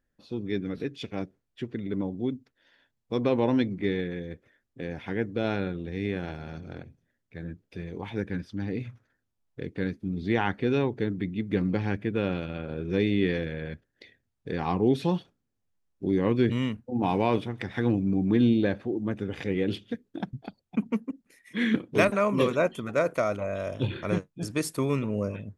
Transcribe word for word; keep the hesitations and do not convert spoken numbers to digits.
مبسوط جدا، ما لقيتش هتشوف اللي موجود. طب بقى برامج آه، آه، حاجات بقى اللي هي آه، كانت آه، واحدة كان اسمها ايه، آه، كانت مذيعة كده وكانت بتجيب جنبها كده زي آه، آه، عروسة، ويقعدوا امم. يتكلموا مع بعض. مش عارف، كانت حاجة مملة فوق ما تتخيل. لا انا اول ما بدات بدات على على سبيس تون